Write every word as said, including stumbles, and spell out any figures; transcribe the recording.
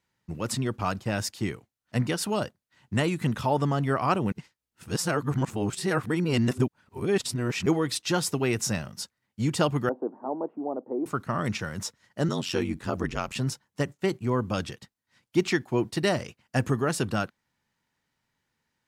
what's in your podcast queue. And guess what? Now you can call them on your auto and it works just the way it sounds. You tell Progressive how much you want to pay for car insurance, and they'll show you coverage options that fit your budget. Get your quote today at progressive dot com.